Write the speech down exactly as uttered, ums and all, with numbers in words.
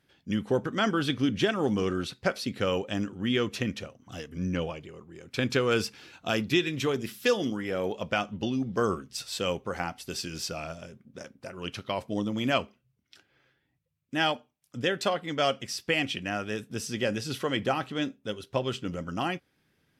New corporate members include General Motors, PepsiCo, and Rio Tinto. I have no idea what Rio Tinto is. I did enjoy the film Rio about blue birds, so perhaps this is uh, that, that really took off more than we know. Now, they're talking about expansion. Now, this is, again, this is from a document that was published November ninth.